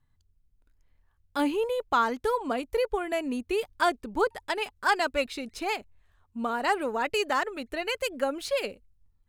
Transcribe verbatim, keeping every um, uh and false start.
અહીંની પાલતુ મૈત્રીપૂર્ણ નીતિ અદ્ભુત અને અનપેક્ષિત છે, મારા રૂંવાટીદાર મિત્રને તે ગમશે!